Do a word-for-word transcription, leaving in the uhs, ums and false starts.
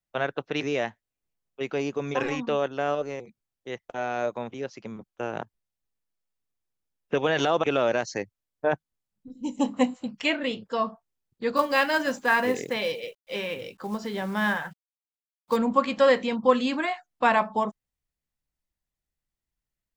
con hartos frío día. Estoy ahí con mi Ah, perrito al lado que, que está conmigo, así que me está, se pone al lado para que lo abrace. qué rico. Yo con ganas de estar, Sí. este, eh, ¿cómo se llama? Con un poquito de tiempo libre para por